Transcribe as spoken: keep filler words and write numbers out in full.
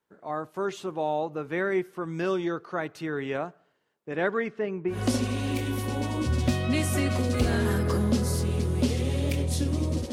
are, first of all, the very familiar criteria that everything be...